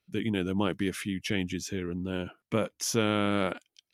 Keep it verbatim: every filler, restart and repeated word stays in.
that, you know, there might be a few changes here and there. But uh,